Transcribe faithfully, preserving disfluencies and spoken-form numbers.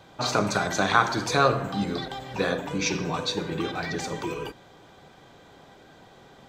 Sometimes I have to tell you that you should watch the video I just uploaded.